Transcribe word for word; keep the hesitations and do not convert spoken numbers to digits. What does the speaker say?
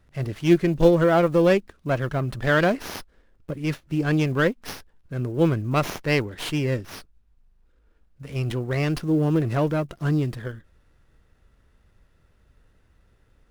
And if you can pull her out of the lake, let her come to paradise. But if the onion breaks, then the woman must stay where she is." The angel ran to the woman and held out the onion to her.